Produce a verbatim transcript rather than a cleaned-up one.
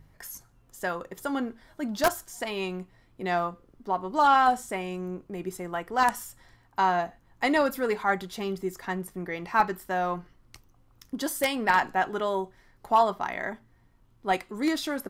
So if someone, like just saying, you know, blah, blah, blah, saying, maybe say like less. Uh, I know it's really hard to change these kinds of ingrained habits though. Just saying that, that little qualifier, like reassures the